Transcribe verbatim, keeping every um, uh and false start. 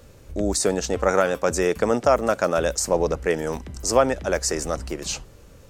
У сённяшняй праграме падзеі каментар на канале Свабода Прэміум. З вами Аляксей Знаткевіч.